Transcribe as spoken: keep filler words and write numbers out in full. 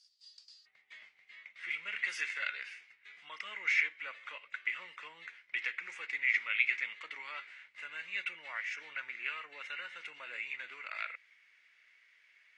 في المركز الثالث مطار شيب لابكوك بهونغ كونغ بتكلفة إجمالية قدرها ثمانية وعشرين مليار وثلاثة ملايين دولار.